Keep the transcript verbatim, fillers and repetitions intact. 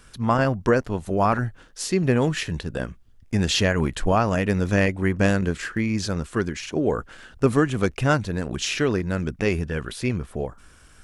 The mile breadth of water seemed an ocean to them. In the shadowy twilight and the vague reband of trees on the further shore, the verge of a continent which surely none but they had ever seen before.